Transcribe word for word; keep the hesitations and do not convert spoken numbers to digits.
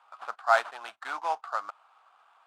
Surprisingly, Google promotes